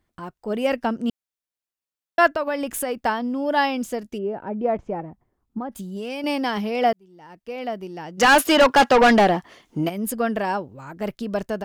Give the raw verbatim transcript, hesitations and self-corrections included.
ಆ courier company ಜಾಗಾ ತೊಗೊಳಿಕ್ ಸೈತ ನೂರಾ ಎಂಟ್ ಸರ್ತಿ ಅಡ್ಯಾಡ್ಸ್ಯಾರ ಮತ್ ಏನೇನ ಹೇಳದಿಲ್ಲಾ ಕೇಳದಿಲ್ಲಾ ಜಾಸ್ತಿ ರೊಕ್ಕಾ ತೊಗೊಂಡಾರ, ನೆನಸ್ಗೊಂಡ್ರ ವಾಕರಕಿ ಬರ್ತದ.